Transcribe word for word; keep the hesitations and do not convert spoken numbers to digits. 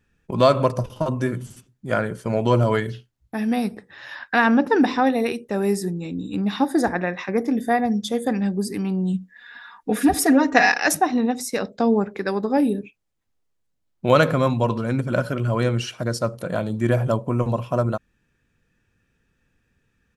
وده اكبر تحدي في- يعني في موضوع الهوية. فهماك. انا عامه بحاول الاقي التوازن، يعني اني احافظ على الحاجات اللي فعلا شايفه انها جزء مني، وفي نفس الوقت اسمح لنفسي اتطور كده واتغير. وانا كمان برضو، لان في الاخر الهوية مش حاجة ثابتة، يعني دي رحلة وكل مرحلة